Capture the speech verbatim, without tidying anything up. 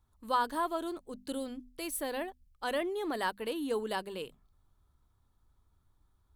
वाघावरून उतरून ते सरळ अरण्यमलाकडे येऊ लागले.